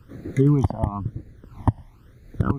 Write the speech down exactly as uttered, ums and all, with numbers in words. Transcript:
he was um that was